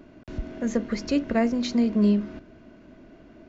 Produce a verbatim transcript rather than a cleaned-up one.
запустить праздничные дни